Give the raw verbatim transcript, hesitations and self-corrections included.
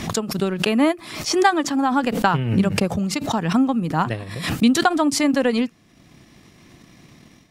점 구도를 깨는 신당을 창당하겠다 음. 이렇게 공식화를 한 겁니다. 네. 민주당 정치인들은 일